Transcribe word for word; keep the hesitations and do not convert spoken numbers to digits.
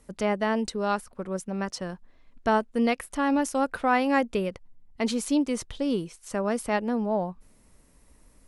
not dare then to ask what was the matter. But the next time I saw her crying I did, and she seemed displeased, so I said no more.